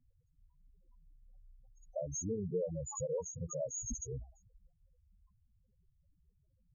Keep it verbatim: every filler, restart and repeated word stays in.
Один дома в хорошем качестве.